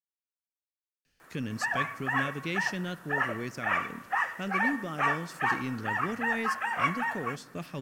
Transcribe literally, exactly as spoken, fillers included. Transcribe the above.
Inspector of Navigation at Waterways Ireland, and the new bylaws for the inland waterways and, of course, the house.